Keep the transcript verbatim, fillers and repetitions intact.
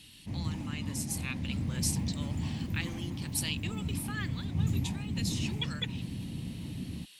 on my "this is happening" list until Eileen kept saying, "It'll be fun. Why why don't we try this? Sure."